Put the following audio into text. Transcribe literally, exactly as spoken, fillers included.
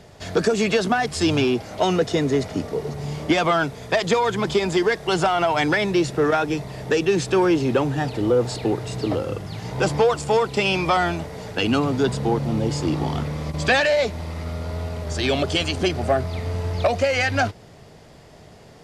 Because you just might see me on Mackenzie's People. Yeah, Vern, that George Mackenzie, Rick Lozano, and Randy Spiraghi, they do stories you don't have to love sports to love. The Sports four team, Vern, they know a good sport when they see one. Steady! See you on Mackenzie's People, Vern. Okay, Edna.